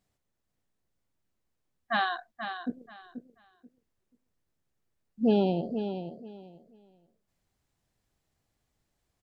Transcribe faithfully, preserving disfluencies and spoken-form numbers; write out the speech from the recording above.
हाँ हाँ हाँ हाँ। हम्म।